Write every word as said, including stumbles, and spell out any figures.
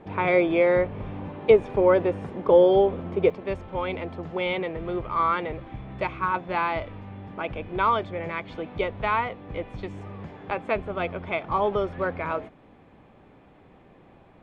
entire year is for this goal to get to this point and to win and to move on, and to have that like acknowledgement and actually get that, it's just that sense of like, okay, all those workouts